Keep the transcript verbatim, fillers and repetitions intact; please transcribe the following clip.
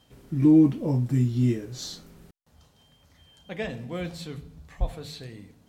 Lord of the years. Again, words of prophecy